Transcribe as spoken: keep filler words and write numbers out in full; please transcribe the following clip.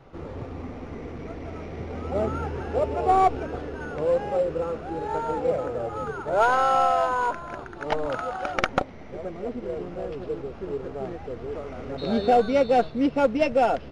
Dobrze, dobrze! O, twoje bramki, takie nie podobne. Michał, biegasz! Michał, biegasz!